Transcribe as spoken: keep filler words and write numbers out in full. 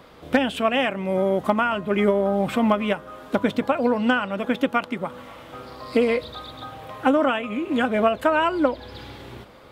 Penso a Lermo, Camaldoli o insomma via, da queste, o Lonnano, da queste parti qua. E allora aveva il cavallo.